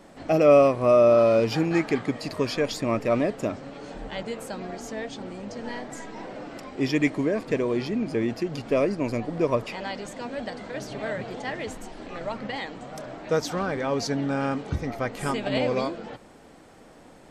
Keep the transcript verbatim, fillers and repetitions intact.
Alors, euh, j'ai mené quelques petites recherches sur Internet. I did some research on the internet. Et j'ai découvert qu'à l'origine, vous avez été guitariste dans un groupe de rock. And I discovered that first you were a guitarist in a rock band. That's right. I was in, um, I think if I count them all up,